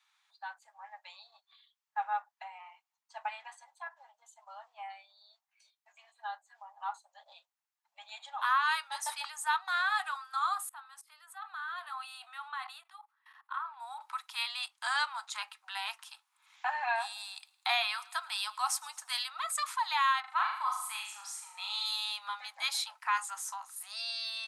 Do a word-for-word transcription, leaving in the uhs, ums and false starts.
final de semana bem, tava, é, trabalhei bastante, sabe, durante a semana, e aí eu vi no final de semana, nossa, adorei. Veria de novo. Ai, meus filhos amaram, nossa, meus filhos amaram, e meu marido amou, porque ele ama o Jack Black. Uhum. E, é, eu também, eu gosto muito dele, mas eu falei, ai, vai vocês no cinema, me deixa em casa sozinha.